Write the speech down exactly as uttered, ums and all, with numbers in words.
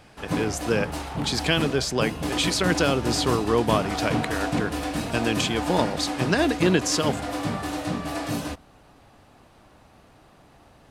Is that she's kind of this, like, she starts out as this sort of robot-y type character, and then she evolves. And that in itself